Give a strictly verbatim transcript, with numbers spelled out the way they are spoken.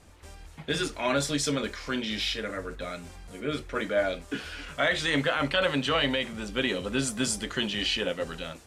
This is honestly some of the cringiest shit I've ever done. Like, this is pretty bad. I actually am I'm kind of enjoying making this video, but this is this is the cringiest shit I've ever done.